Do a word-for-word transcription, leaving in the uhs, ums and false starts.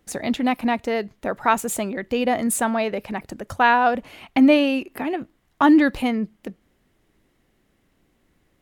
They're internet connected, they're processing your data in some way, they connect to the cloud, and they kind of underpin the